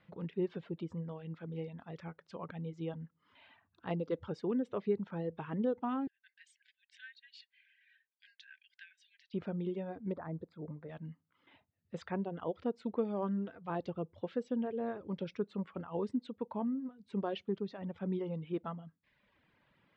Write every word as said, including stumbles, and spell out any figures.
und Hilfe für diesen neuen Familienalltag zu organisieren. Eine Depression ist auf jeden Fall behandelbar, am besten frühzeitig, und äh, auch da sollte die Familie mit einbezogen werden. Es kann dann auch dazu gehören, weitere professionelle Unterstützung von außen zu bekommen, zum Beispiel durch eine Familienhebamme.